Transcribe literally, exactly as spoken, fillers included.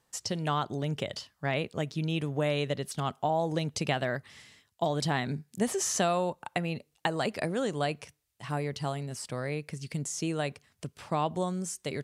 to not link it, right? Like you need a way that it's not all linked together all the time. This is so, I mean, I like, I really like how you're telling this story because you can see like the problems that you're